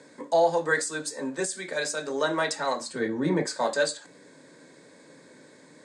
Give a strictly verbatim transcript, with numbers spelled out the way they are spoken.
All hell breaks loose, and this week I decided to lend my talents to a remix contest